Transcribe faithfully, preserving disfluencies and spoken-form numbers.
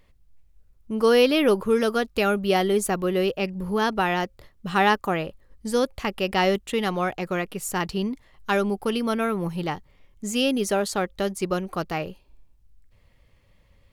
গোয়েলে ৰঘুৰ লগত তেওঁৰ বিয়ালৈ যাবলৈ এক ভুৱা বাৰাত ভাড়া কৰে য'ত থাকে গায়ত্ৰী নামৰ এগৰাকী স্বাধীন আৰু মুকলি মনৰ মহিলা যিয়ে নিজৰ চৰ্তত জীৱন কটায়।